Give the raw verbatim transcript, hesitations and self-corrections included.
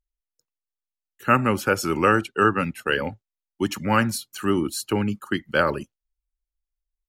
Camrose has a large urban trail which winds through Stony Creek Valley.